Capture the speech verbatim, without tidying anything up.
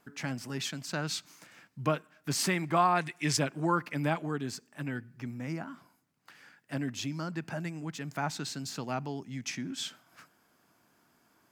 translation says. But the same God is at work, and that word is energemeia, energema, depending which emphasis and syllable you choose.